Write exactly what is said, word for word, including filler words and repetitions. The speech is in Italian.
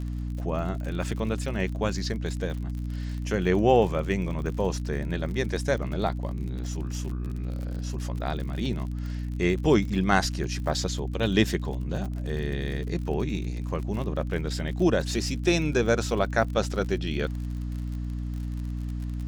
qua la fecondazione è quasi sempre esterna, cioè le uova vengono deposte nell'ambiente esterno, nell'acqua, sul, sul, sul fondale marino, e poi il maschio ci passa sopra, le feconda e, e poi qualcuno dovrà prendersene cura. Se si tende verso la K strategia,